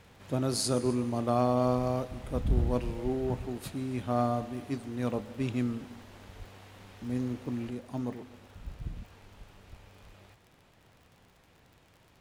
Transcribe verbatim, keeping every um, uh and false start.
तनज़्ज़लुल मलाइकतु वर्रूहु फ़ीहा बिइज़्नि रब्बिहिम मिन कुल्लि अम्र।